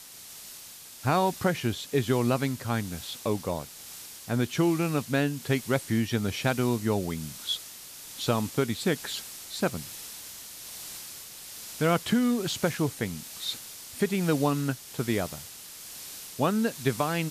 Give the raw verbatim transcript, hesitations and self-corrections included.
How precious is your loving kindness, O God, and the children of men take refuge in the shadow of your wings. Psalm thirty-six, seven. There are two special things, fitting the one to the other. One divine